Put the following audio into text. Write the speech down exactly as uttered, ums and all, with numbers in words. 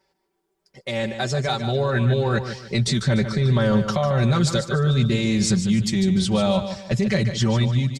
And as I got more and more into kind of cleaning my own car, and that was the early days of YouTube as well, I think I joined YouTube